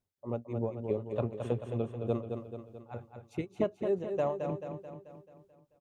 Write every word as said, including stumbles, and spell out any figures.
আমরা দিব আরকি অনুষ্ঠানটা সুন্দর করার জন্য। আর সেই সাথে যাতে আমাদের